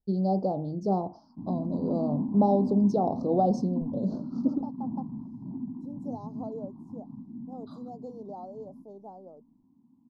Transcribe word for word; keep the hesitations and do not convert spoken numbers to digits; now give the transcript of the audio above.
应该改名叫嗯那个猫宗教和外星人。听起来好有趣，那我今天跟你聊的也非常有